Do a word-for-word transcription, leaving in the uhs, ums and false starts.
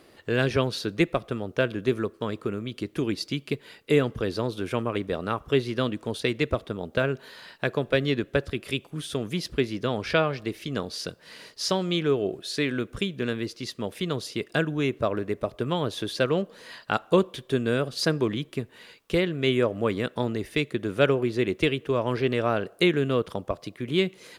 L'Agence départementale de développement économique et touristique est en présence de Jean-Marie Bernard, président du conseil départemental, accompagné de Patrick Ricou, son vice-président en charge des finances. cent mille euros, c'est le prix de l'investissement financier alloué par le département à ce salon à haute teneur symbolique. Quel meilleur moyen, en effet, que de valoriser les territoires en général et le nôtre en particulier